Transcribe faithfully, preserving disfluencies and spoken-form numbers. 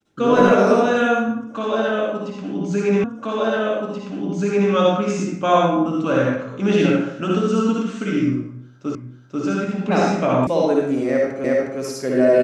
Qual era qual era qual era o tipo, o desenho animado qual era o tipo, o desenho animado principal da tua época? Imagina, não estou a dizer o teu preferido, estou estou a dizer tipo o Não, principal. pessoal da minha época, época se calhar